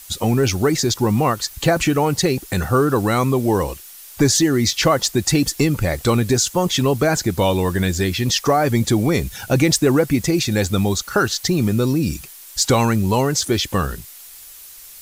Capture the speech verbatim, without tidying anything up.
owner's racist remarks captured on tape and heard around the world. The series charts the tape's impact on a dysfunctional basketball organization striving to win against their reputation as the most cursed team in the league. Starring Lawrence Fishburne.